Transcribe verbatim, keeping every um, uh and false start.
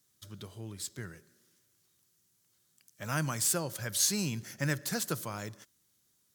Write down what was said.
with the Holy Spirit. And I myself have seen and have testified